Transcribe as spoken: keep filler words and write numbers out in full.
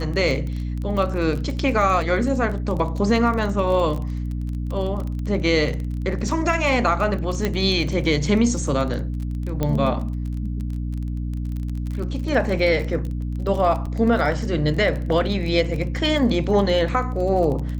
있는데 뭔가 그 키키가 열세 살부터 막 고생하면서 어 되게 이렇게 성장해 나가는 모습이 되게 재밌었어 나는. 그리고 뭔가 그리고 키키가 되게 이렇게 너가 보면 알 수도 있는데 머리 위에 되게 큰 리본을 하고